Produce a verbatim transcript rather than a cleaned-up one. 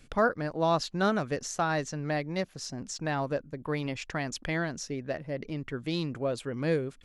apartment lost none of its size and magnificence now that the greenish transparency that had intervened was removed.